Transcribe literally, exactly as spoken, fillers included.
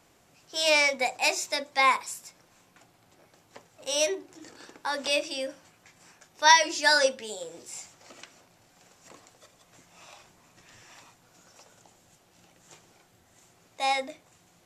and it's the best. And I'll give you five jelly beans. Then